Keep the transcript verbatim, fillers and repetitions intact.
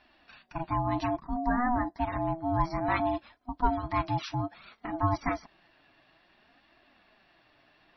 Katika uwanja mkubwa wa mpira wa miguu wa zamani huko Mogadishu ambao sasa